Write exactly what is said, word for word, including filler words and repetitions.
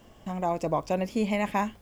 ทางเราจะบอกเจ้าหน้าที่ให้นะคะ